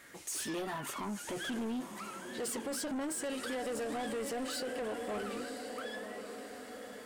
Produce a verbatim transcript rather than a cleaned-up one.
Tu l'es dans le front. T'as qui, lui? Je sais pas, sûrement celle qui a réservé un deuxième. Je sais qu'elle va prendre lui.